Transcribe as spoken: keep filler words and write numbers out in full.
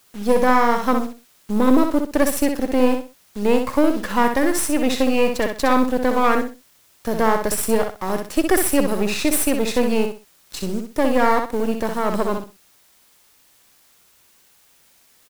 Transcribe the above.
यदा अहं मम पुत्रस्य कृते लेखोद्घाटनस्य विषये चर्चां कृतवान् तदा तस्य आर्थिकस्य भविष्यस्य विषये चिन्तया पूरितः अभवम्।